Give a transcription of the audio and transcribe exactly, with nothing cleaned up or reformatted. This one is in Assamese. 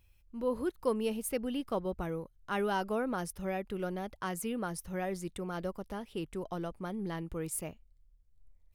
বহুত কমি আহিছে বুলি ক'ব পাৰোঁ আৰু আগৰ মাছ ধৰাৰ তুলনাত আজিৰ মাছ ধৰাৰ যিটো মাদকতা সেইটো অলপমান ম্লান পৰিছে